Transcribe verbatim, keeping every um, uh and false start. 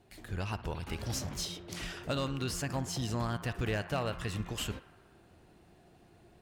que le rapport était consenti. Un homme de cinquante-six ans interpellé à Tarbes après une course